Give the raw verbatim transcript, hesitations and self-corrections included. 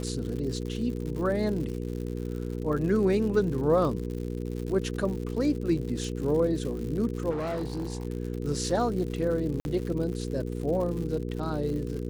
notes of it is cheap brandy or New England rum, which completely destroys or neutralizes the salutary medicaments that form the tithe